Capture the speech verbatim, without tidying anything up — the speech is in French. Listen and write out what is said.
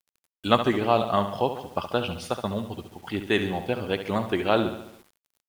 L'intégrale impropre partage un certain nombre de propriétés élémentaires avec l'intégrale